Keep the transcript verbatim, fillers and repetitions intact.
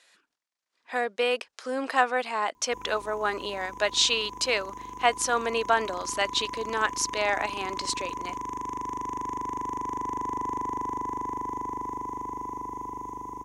Her big, plume-covered hat tipped over one ear, but she, too, had so many bundles that she could not spare a hand to straighten it.